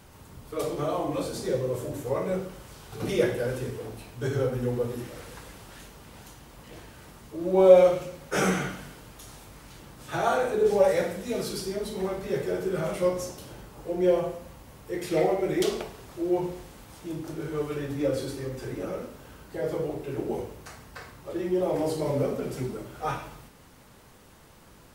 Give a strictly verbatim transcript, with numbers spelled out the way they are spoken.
För att de här andra systemen fortfarande pekar till och behöver jobba vidare. Och här är det bara ett delsystem som har pekare till det här, så att om jag är klar med det och inte behöver det i delsystem tre här, kan jag ta bort det då. Det är ingen annan som använder det, tror jag. Ah.